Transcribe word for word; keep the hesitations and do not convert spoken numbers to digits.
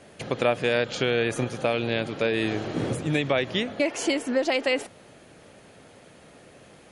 Czy potrafię, czy jestem totalnie tutaj z innej bajki? Jak się jest wyżej, to jest